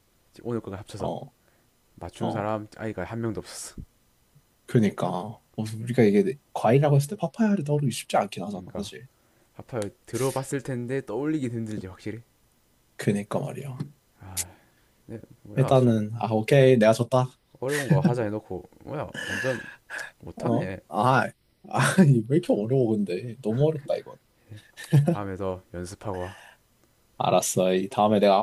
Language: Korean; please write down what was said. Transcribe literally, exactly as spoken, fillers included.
오늘 거가 합쳐서 어, 맞추는 어. 사람 아이가 한 명도 없었어. 그니까 어, 우리가 이게 과일이라고 했을 때 파파야를 떠오르기 쉽지 않긴 하잖아, 그러니까 사실. 파파야 들어봤을 텐데 떠올리긴 힘들지 확실히. 그니까 말이야. 아, 네, 뭐야. 일단은 아 오케이 내가 졌다. 어려운 거 하자 해놓고 뭐야 완전 못하네. 어? 아, 아니 왜 이렇게 어려워 근데 너무 어렵다 이건. 다음에 더 연습하고 와. 알았어. 이 다음에 내가